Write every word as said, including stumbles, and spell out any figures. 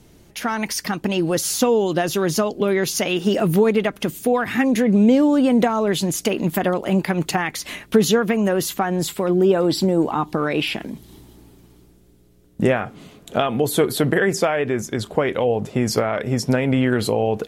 electronics company was sold. As a result, lawyers say he avoided up to four hundred million dollars in state and federal income tax, preserving those funds for Leo's new operation. Yeah. Um, well, so so Barry Seid is is quite old. He's uh, he's ninety years old,